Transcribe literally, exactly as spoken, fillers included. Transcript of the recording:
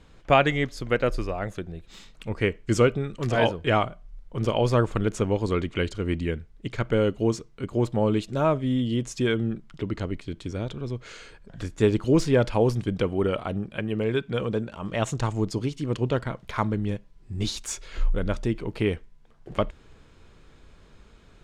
Ein paar Dinge gibt es zum Wetter zu sagen, finde ich. Okay, wir sollten unsere, also. ja, unsere Aussage von letzter Woche sollte ich vielleicht revidieren. Ich habe ja groß, großmaulig, na, wie geht's dir im, ich glaube, ich habe ich gesagt oder so, der, der große Jahrtausendwinter wurde an, angemeldet, ne? Und dann am ersten Tag, wo es so richtig was runterkam, kam bei mir nichts. Und dann dachte ich, okay, was